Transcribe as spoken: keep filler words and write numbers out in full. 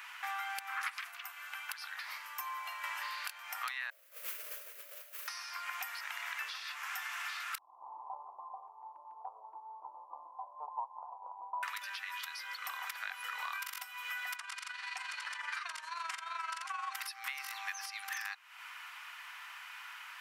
Wizard. Oh yeah. We need to change this as well. I've had it for a while. It's amazing that this even happened.